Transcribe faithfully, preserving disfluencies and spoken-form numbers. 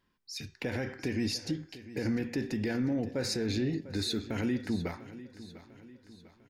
Cette caractéristique permettait également aux passagers de se parler tout bas.